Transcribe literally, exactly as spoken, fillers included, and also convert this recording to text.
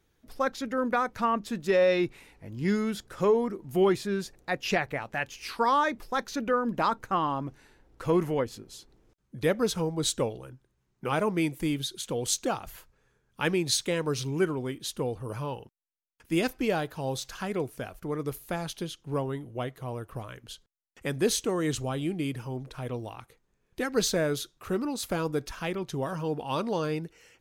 Plexiderm dot com today and use code VOICES at checkout. That's try Plexiderm dot com, code VOICES. Deborah's home was stolen. No, I don't mean thieves stole stuff. I mean scammers literally stole her home. The F B I calls title theft one of the fastest growing white-collar crimes. And this story is why you need Home Title Lock. Deborah says criminals found the title to our home online